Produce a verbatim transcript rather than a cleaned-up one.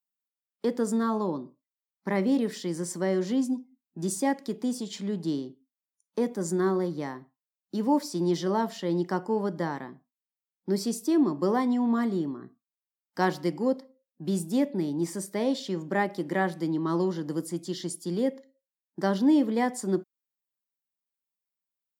Это знал он, проверивший за свою жизнь десятки тысяч людей. Это знала я, и вовсе не желавшая никакого дара. Но система была неумолима. Каждый год бездетные, не состоящие в браке граждане моложе двадцати шести лет должны являться на